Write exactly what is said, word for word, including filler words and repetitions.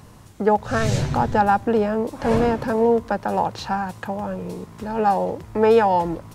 ยกให้ก็จะรับเลี้ยงทั้งแม่ทั้งลูกไปตลอดชาติเขาว่าอย่างนี้แล้วเราไม่ยอม